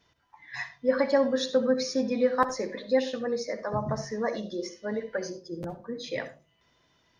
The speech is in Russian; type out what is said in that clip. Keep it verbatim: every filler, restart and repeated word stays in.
Я хотел бы, чтобы все делегации придерживались этого посыла и действовали в позитивном ключе.